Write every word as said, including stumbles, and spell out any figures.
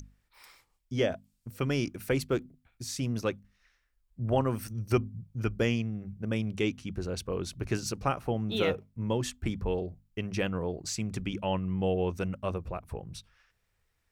Yeah, for me, Facebook seems like one of the the main the main gatekeepers, I suppose, because it's a platform that yeah. most people in general seem to be on more than other platforms.